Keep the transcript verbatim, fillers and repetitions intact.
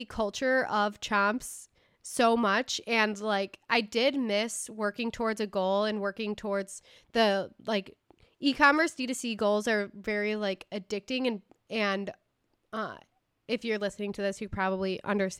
culture of Chomps so much, and like I did miss working towards a goal and working towards the like e-commerce D two C goals are very like addicting, and and uh if you're listening to this, you probably under